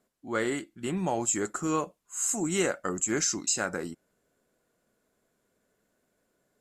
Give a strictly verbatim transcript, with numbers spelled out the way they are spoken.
为鳞毛蕨科复叶耳蕨属下的一个种。